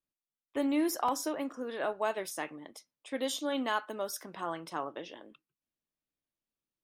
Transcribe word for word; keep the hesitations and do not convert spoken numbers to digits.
The news also included a weather segment, traditionally not the most compelling television.